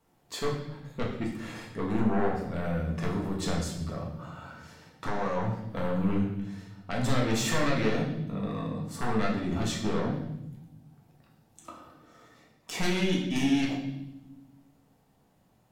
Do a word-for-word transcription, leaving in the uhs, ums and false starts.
그렇죠? 여기, 여기는 뭐 에, 대구 붙지 않습니다. 더워요. 에, 오늘 안전하게 시원하게 어, 서울 나들이 하시고요. 케이